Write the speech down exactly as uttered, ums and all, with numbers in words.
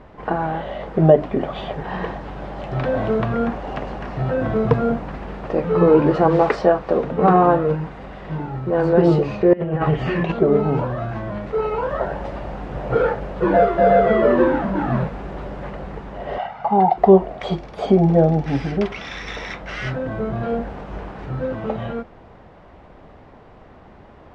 Imellus. Такой самнарсиарту маами намассиллуиннарсиллуинна. Коокоптитсиннерни.